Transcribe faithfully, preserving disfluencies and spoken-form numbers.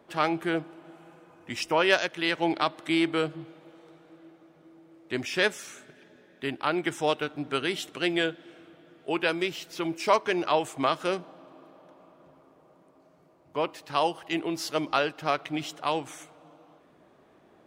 tanke, die Steuererklärung abgebe, dem Chef den angeforderten Bericht bringe oder mich zum Joggen aufmache, Gott taucht in unserem Alltag nicht auf.